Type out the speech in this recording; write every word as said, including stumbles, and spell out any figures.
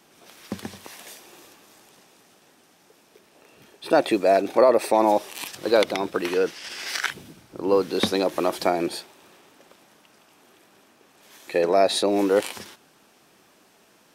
It's not too bad. Without a funnel, I got it down pretty good. I load this thing up enough times. Okay, last cylinder.